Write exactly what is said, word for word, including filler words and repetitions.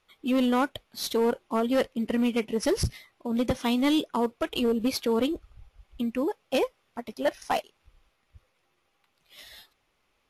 you will not store all your intermediate results. Only the final output you will be storing into a particular file.